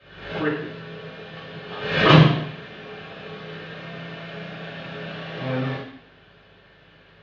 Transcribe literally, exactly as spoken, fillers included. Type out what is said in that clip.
quickly.